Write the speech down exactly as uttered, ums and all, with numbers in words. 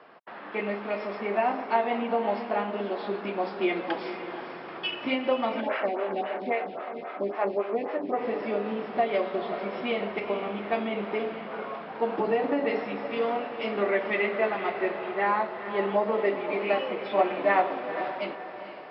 que nuestra sociedad ha venido mostrando en los últimos tiempos, siendo más marcado en la mujer, pues al volverse profesionista y autosuficiente económicamente, con poder de decisión en lo referente a la maternidad y el modo de vivir la sexualidad, en